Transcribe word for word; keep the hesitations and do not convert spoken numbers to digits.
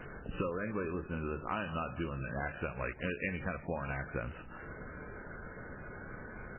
So anybody listening to this, I am not doing an accent like any kind of foreign accents.